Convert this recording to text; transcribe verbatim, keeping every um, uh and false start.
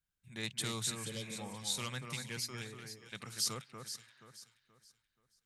De hecho, si fuera como solamente ingreso de, de profesor,